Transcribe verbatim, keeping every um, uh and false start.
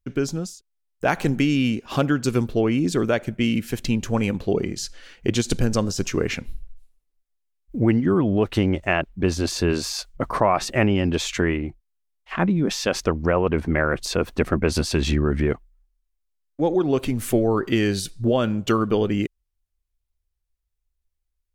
business. That can be hundreds of employees, or that could be fifteen, twenty employees. It just depends on the situation. When you're looking at businesses across any industry, how do you assess the relative merits of different businesses you review? What we're looking for is, one, durability.